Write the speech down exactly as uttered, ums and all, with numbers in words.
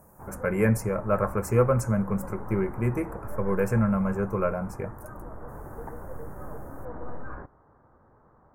L'experiència, la reflexió i el pensament constructiu i crític afavoreixen una major tolerància.